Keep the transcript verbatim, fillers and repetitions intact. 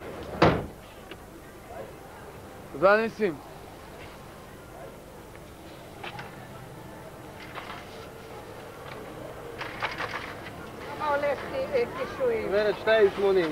תודה ניסים. כמה הולך קישואים? אומרת שתיים שמונים.